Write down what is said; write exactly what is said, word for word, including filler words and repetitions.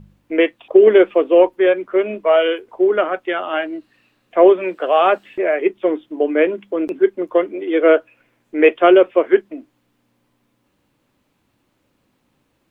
mit Kohle versorgt werden können, weil Kohle hat ja einen tausend Grad Erhitzungsmoment und Hütten konnten ihre Metalle verhütten.